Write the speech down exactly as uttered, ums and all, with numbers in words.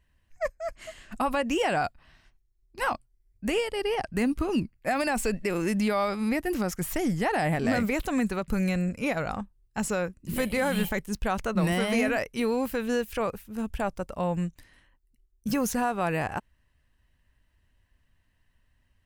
Ja, vad är det då? Ja, det är det, det. Det är en pung. Ja, men alltså, jag vet inte vad jag ska säga där heller. Men vet de inte vad pungen är då? Alltså, för Nej. det har vi faktiskt pratat om. För Vera, jo, för vi, för vi har pratat om... Jo, så här var det.